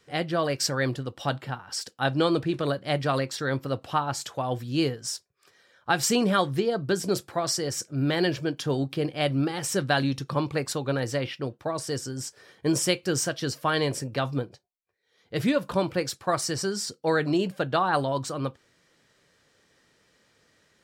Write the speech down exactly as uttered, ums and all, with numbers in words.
Agile X R M to the podcast. I've known the people at Agile X R M for the past twelve years. I've seen how their business process management tool can add massive value to complex organizational processes in sectors such as finance and government. If you have complex processes or a need for dialogues on the